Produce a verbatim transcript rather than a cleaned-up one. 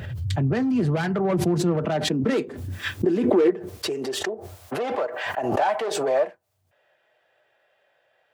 And when these van der Waals forces of attraction break, the liquid changes to vapor. And that is where